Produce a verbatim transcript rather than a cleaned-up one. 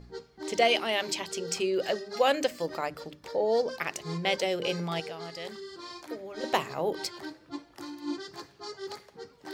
Today I am chatting to a wonderful guy called Paul at Meadow in My Garden, all about